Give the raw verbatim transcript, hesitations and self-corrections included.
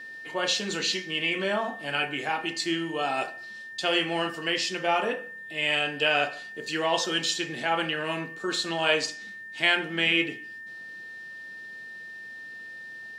questions or shoot me an email, and I'd be happy to uh, tell you more information about it. And uh, if you're also interested in having your own personalized handmade